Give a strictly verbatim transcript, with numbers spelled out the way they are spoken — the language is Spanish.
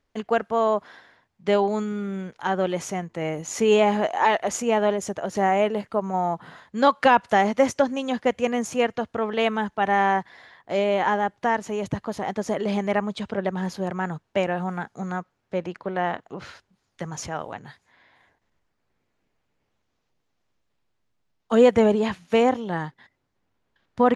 el cuerpo de un adolescente. Sí, es, a- sí, adolescente. O sea, él es como, no capta, es de estos niños que tienen ciertos problemas para eh, adaptarse y estas cosas. Entonces le genera muchos problemas a sus hermanos, pero es una, una película uf, demasiado buena. Oye, deberías verla.